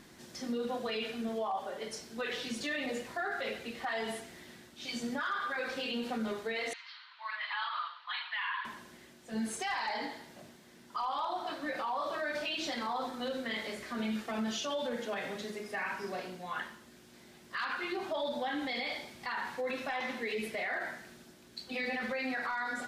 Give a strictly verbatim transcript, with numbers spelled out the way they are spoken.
to move away from the wall. But it's, what she's doing is perfect because she's not rotating from the wrist or the elbow like that. So instead, all of the, all of the rotation, all of the movement is coming from the shoulder joint, which is exactly what you want. After you hold one minute at forty-five degrees there, you're going to bring your arms